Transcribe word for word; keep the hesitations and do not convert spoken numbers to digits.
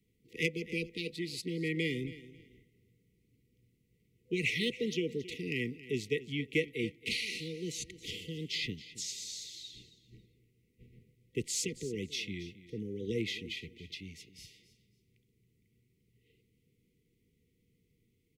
In Jesus' name, amen. What happens over time is that you get a calloused conscience that separates you from a relationship with Jesus.